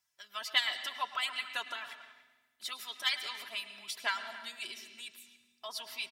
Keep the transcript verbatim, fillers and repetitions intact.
waarschijnlijk toch wel pijnlijk dat daar zoveel tijd overheen moest gaan. Want nu is het niet alsof je